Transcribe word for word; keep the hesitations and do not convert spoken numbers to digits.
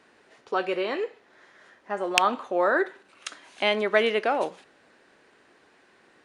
Plug it in, it has a long cord, and you're ready to go.